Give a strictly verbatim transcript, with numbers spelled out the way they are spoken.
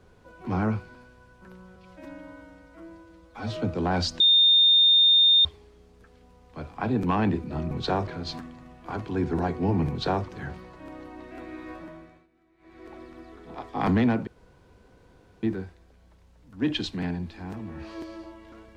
Myra, I spent the last but I didn't mind it none was out because I believe the right woman was out there. I, I may not be the richest man in town or